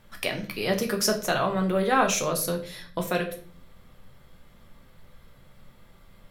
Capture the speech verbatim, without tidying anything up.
Jag tycker också att så här, om man då gör så, så och för upp